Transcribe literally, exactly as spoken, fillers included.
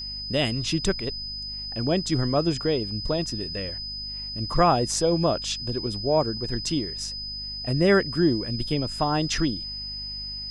Then she took it, and went to her mother's grave and planted it there, and cried so much that it was watered with her tears. And there it grew and became a fine tree.